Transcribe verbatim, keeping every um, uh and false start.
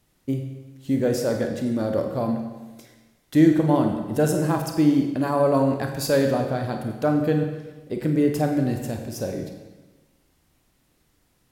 hugosug at gmail dot com. Do come on. It doesn't have to be an hour long episode like I had with Duncan. It can be a ten minute episode.